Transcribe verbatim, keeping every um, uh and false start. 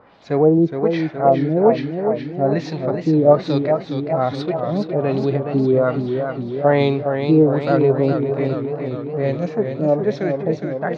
So when we switch our mode, uh, listen for this, we also get the uh, switch mode, and then we have the um, brain here with our new brain, and that's it. I'm just going to take it back.